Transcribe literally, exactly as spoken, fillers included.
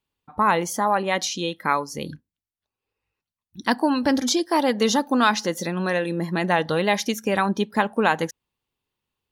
papali s-au aliat și ei cauzei. Acum, pentru cei care deja cunoașteți renumele lui Mehmed al doilea, știți că era un tip calculat,